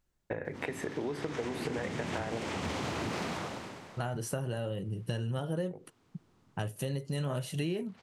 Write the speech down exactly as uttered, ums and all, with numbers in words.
كسب وصل لنص نهائي كاس عالم. لا ده سهل أوي، ده المغرب ألفين واتنين وعشرين